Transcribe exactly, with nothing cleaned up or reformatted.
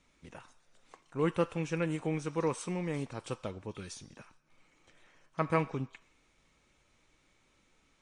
로이터 통신은 이 공습으로 이십 명이 다쳤다고 보도했습니다. 한편 군